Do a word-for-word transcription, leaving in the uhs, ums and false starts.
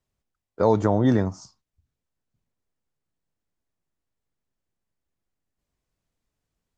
É o John Williams?